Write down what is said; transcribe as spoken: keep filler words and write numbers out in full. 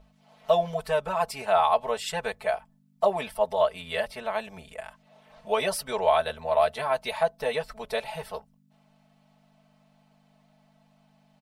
أو متابعتها عبر الشبكة أو الفضائيات العلمية، ويصبر على المراجعة حتى يثبت الحفظ.